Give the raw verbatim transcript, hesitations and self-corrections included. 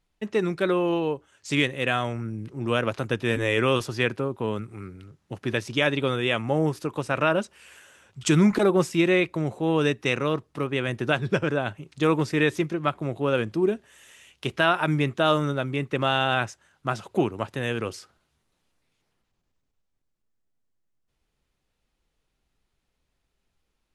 Realmente nunca lo... Si bien era un, un lugar bastante tenebroso, ¿cierto? Con un hospital psiquiátrico donde había monstruos, cosas raras, yo nunca lo consideré como un juego de terror propiamente tal, la verdad. Yo lo consideré siempre más como un juego de aventura, que estaba ambientado en un ambiente más, más oscuro, más tenebroso.